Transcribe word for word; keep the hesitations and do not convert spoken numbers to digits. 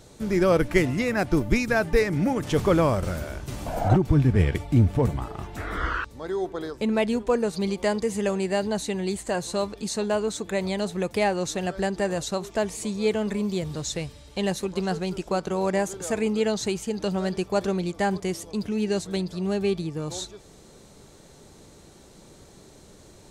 Fundidor que llena tu vida de mucho color. Grupo El Deber informa. En Mariupol, los militantes de la unidad nacionalista Azov y soldados ucranianos bloqueados en la planta de Azovstal siguieron rindiéndose. En las últimas veinticuatro horas se rindieron seiscientos noventa y cuatro militantes, incluidos veintinueve heridos.